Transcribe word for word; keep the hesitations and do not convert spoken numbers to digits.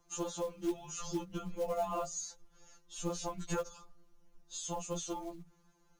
soixante-douze route de Morlas, soixante-quatre, cent soixante,